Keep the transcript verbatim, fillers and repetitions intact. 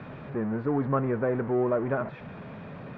There's always money available, like we don't have to